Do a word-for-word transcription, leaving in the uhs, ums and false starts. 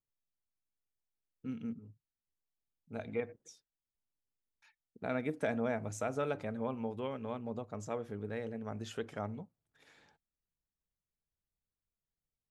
م- م- م. لا جبت. لا انا جبت انواع، بس عايز اقول لك يعني هو الموضوع ان هو الموضوع كان صعب في البدايه لان ما عنديش فكره عنه.